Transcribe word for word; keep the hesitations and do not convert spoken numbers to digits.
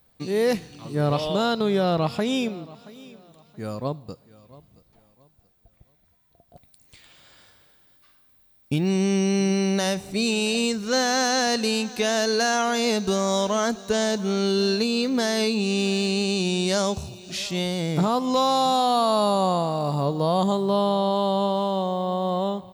إيه يا رحمن يا رحيم يا رب. إن في ذلك لعبرة لمن يخشى. الله الله الله